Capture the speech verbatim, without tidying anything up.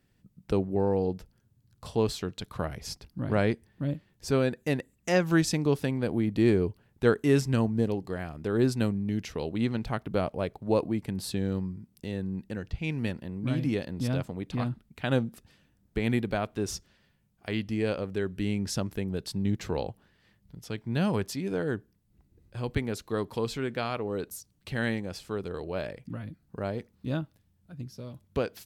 the world closer to Christ, right? Right. right. So in, in every single thing that we do, there is no middle ground. There is no neutral. We even talked about like what we consume in entertainment and media right. and yeah. stuff. And we talked yeah. kind of bandied about this idea of there being something that's neutral. It's like, no, it's either helping us grow closer to God or it's carrying us further away. Right. Right. Yeah, I think so. But